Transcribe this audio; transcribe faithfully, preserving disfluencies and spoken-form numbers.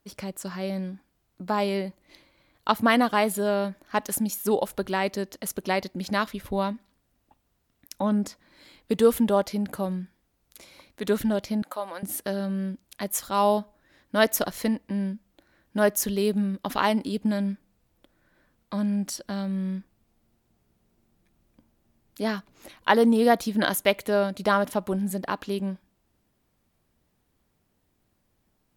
zu heilen, weil auf meiner Reise hat es mich so oft begleitet, es begleitet mich nach wie vor und wir dürfen dorthin kommen. Wir dürfen dorthin kommen, uns ähm, als Frau neu zu erfinden, neu zu leben, auf allen Ebenen und ähm, ja, alle negativen Aspekte, die damit verbunden sind, ablegen.